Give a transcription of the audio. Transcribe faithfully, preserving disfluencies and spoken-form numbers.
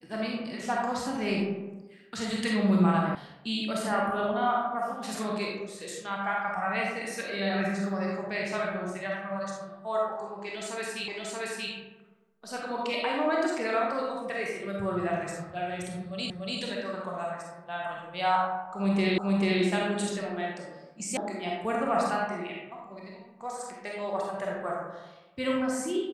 También es la cosa de, o sea, yo tengo muy mala memoria y, o sea, por alguna razón, o sea, es como que, pues, es una caca para veces, eh, a veces como de jope, ¿sabes? Me gustaría recordar esto mejor, o como que no sabes si, que no sabes si, o sea, como que hay momentos que de verdad tengo que concentrar y decir, no me puedo olvidar de esto, en plan, esto es muy bonito, muy bonito, me tengo que acordar de esto, en plan, rollo, voy a como, interior, como interiorizar mucho este momento. Y sí, aunque me acuerdo bastante bien, ¿no? Como que tengo cosas que tengo bastante recuerdo, pero aún así